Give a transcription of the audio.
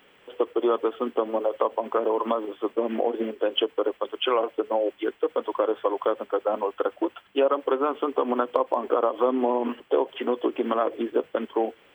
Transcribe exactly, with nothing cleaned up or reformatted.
Asta perioadă suntem în etapa în care urmează să dăm ordine de începere pentru celelalte nouă obiecte pentru care s-a lucrat încă de anul trecut, iar în prezent suntem în etapa în care avem de obținut ultimele avize pentru